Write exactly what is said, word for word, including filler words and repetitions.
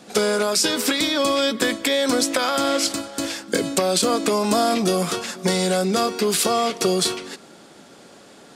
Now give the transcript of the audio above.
Pero hace frío desde que no estás. Me paso tomando, mirando tus fotos.